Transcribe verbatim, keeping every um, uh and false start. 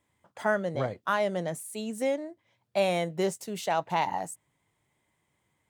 permanent. Right. I am in a season and this too shall pass.